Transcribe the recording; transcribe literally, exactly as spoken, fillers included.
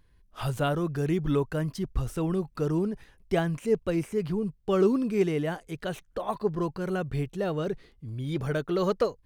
हजारो गरीब लोकांची फसवणूक करून त्यांचे पैसे घेऊन पळून गेलेल्या एका स्टॉक ब्रोकरला भेटल्यावर मी भडकलो होतो.